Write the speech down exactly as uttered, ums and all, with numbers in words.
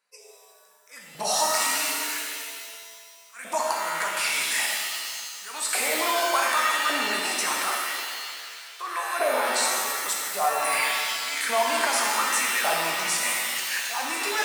बहुत ही परिपक्व का खेल है। जब उस खेल में वो परिपक्व नहीं जाता तो लोअर एवरेज उस पर डालते हैं। इकोनॉमी का संबंध सीधे राजनीति से है। राजनीति में